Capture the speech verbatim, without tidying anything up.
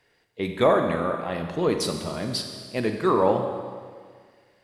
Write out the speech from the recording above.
A gardener I employed sometimes, and a girl